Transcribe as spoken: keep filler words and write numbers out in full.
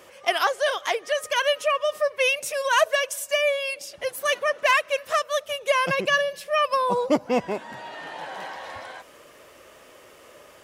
And also, I just got in trouble for being too loud backstage. It's like we're back in public again. I got in trouble.